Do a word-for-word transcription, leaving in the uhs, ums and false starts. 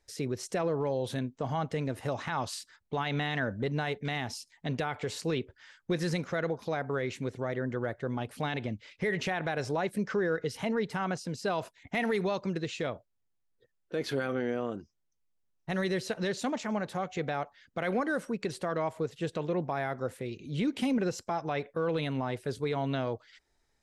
See with stellar roles in The Haunting of Hill House, Bly Manor, Midnight Mass, and Doctor Sleep, with his incredible collaboration with writer and director Mike Flanagan. Here to chat about his life and career is Henry Thomas himself. Henry, welcome to the show. Thanks for having me on. Henry, there's so, there's so much I want to talk to you about, but I wonder if we could start off with just a little biography. You came into the spotlight early in life, as we all know.